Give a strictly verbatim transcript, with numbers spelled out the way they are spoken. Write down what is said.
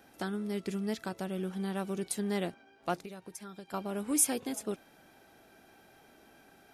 տանում ներդրումներ կատարելու հնարավորությունները։ Պատվիրակության ղեկավարը հույս հայտնեց, որ